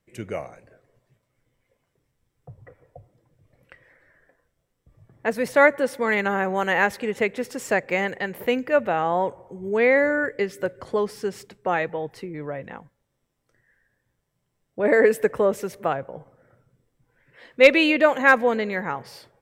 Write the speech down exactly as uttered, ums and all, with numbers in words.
to God. As we start this morning, I want to ask you to take just a second and think about where is the closest Bible to you right now? Where is the closest Bible? Maybe you don't have one in your house.